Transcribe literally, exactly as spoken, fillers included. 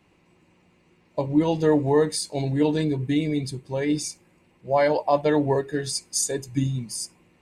A welder works on welding a beam into place while other workers set beams.